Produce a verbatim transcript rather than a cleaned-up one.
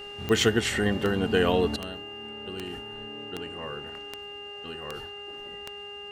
Wish I could stream during the day all the time.